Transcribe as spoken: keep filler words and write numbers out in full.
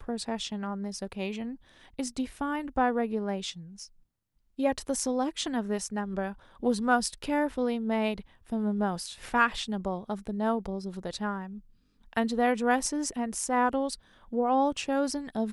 procession on this occasion is defined by regulations. Yet the selection of this number was most carefully made from the most fashionable of the nobles of the time, and their dresses and saddles were all chosen of